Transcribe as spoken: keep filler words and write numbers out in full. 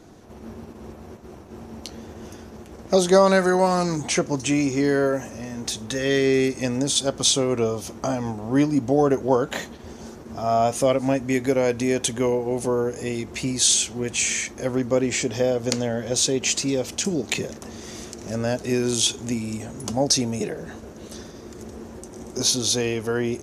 How's it going, everyone? Triple G here, and today in this episode of I'm Really Bored at Work, uh, I thought it might be a good idea to go over a piece which everybody should have in their S H T F toolkit, and that is the multimeter. This is a very